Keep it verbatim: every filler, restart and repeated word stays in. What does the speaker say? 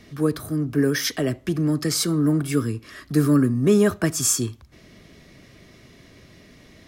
Boîte ronde bloche à la pigmentation longue durée, devant le meilleur pâtissier.